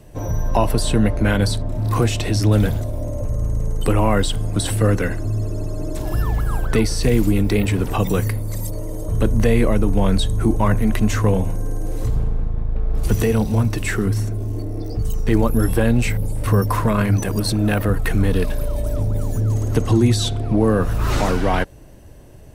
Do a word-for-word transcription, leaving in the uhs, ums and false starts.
Officer McManus pushed his limit, but ours was further. They say we endanger the public, but they are the ones who aren't in control. But they don't want the truth. They want revenge for a crime that was never committed. The police were our rival.